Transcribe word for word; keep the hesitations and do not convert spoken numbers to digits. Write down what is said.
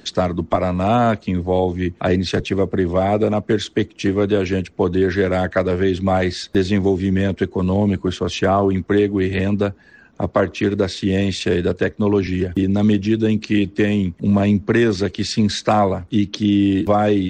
Estado do Paraná, que envolve a iniciativa privada na perspectiva de a gente poder gerar cada vez mais desenvolvimento econômico e social, emprego e renda a partir da ciência e da tecnologia. E na medida em que tem uma empresa que se instala e que vai